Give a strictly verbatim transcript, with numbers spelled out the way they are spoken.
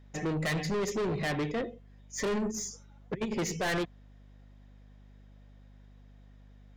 has been continuously inhabited since pre-Hispanic